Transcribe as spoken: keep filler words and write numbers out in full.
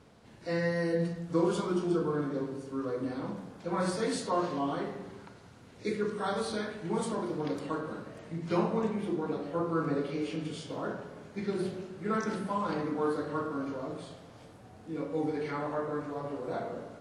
And those are some of the tools that we're going to go through right now. And when I say start live, if you're Prilosec, you want to start with the word like heartburn. You don't want to use the word like heartburn medication to start, because you're not going to find the words like heartburn drugs, you know, over-the-counter heartburn drugs or whatever.